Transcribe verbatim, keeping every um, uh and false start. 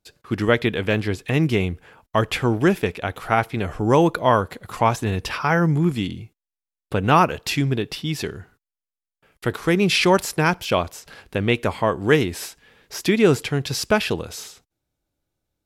who directed Avengers Endgame, are terrific at crafting a heroic arc across an entire movie, but not a two-minute teaser. For creating short snapshots that make the heart race, studios turn to specialists.